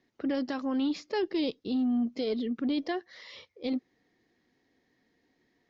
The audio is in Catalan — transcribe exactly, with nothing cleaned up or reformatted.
Protagonista que interpreta el